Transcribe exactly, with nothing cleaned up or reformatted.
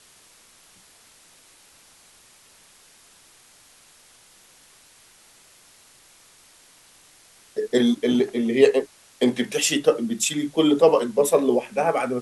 ال ال اللي هي أ أنتِ بتحشي ط بتشيلي كل طبقة بصل لوحدها بعد ما